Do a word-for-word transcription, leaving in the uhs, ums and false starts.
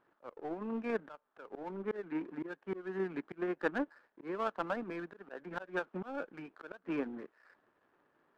ඔවුන්ගේ දත්ත ඔවුන්ගේ ලිය කියවිලි ලිපි ලේඛන ඒවා තමයි මේ විදිහට වැඩි හරියක්ම ලීක් වෙලා තියෙන්නේ.